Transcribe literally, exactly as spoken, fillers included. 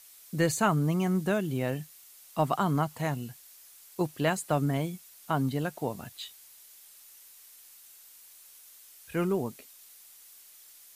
Det sanningen döljer av Anna Tell, uppläst av mig, Angela Kovacs. Prolog.